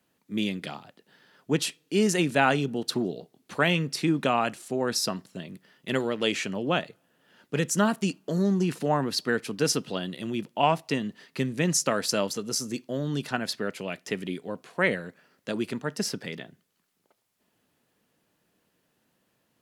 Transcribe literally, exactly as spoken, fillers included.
me and God, which is a valuable tool, praying to God for something in a relational way. But it's not the only form of spiritual discipline, and we've often convinced ourselves that this is the only kind of spiritual activity or prayer that we can participate in.